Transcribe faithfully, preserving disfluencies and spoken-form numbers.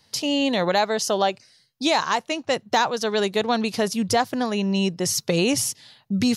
teen or whatever. So like, yeah, I think that that was a really good one because you definitely need the space before